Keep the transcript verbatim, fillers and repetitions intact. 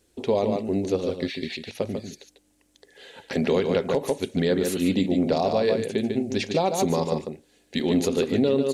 Autoren unserer Geschichte vermisst. Ein deutender Kopf wird mehr Befriedigung dabei empfinden, sich klarzumachen, wie unsere inneren